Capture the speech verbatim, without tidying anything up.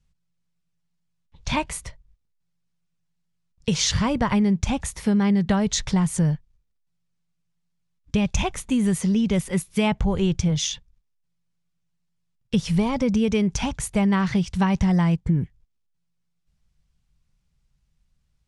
Text. Ich schreibe einen Text für meine Deutschklasse. Der Text dieses Liedes ist sehr poetisch. Ich werde dir den Text der Nachricht weiterleiten.